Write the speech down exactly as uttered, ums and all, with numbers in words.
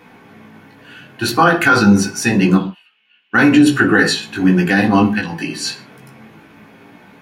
Despite Cousins sending off, Rangers progressed to win the game on penalties.